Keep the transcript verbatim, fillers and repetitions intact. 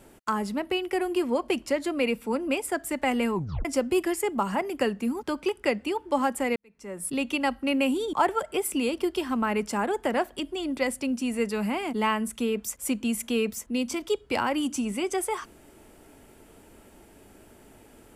आज मैं पेंट करूंगी वो पिक्चर जो मेरे फोन में सबसे पहले होगी। जब भी घर से बाहर निकलती हूँ तो क्लिक करती हूँ बहुत सारे पिक्चर्स, लेकिन अपने नहीं। और वो इसलिए क्योंकि हमारे चारों तरफ इतनी इंटरेस्टिंग चीजें जो हैं, लैंडस्केप्स, सिटीस्केप्स, नेचर की प्यारी चीजें जैसे